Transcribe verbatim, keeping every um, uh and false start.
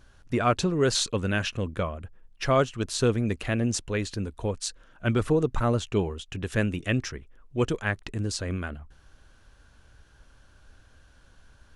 The artillerists of the National Guard, charged with serving the cannons placed in the courts and before the palace doors to defend the entry, were to act in the same manner.